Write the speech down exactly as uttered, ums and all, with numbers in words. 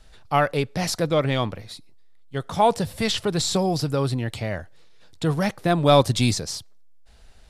are a pescador de hombres. You're called to fish for the souls of those in your care. Direct them well to Jesus.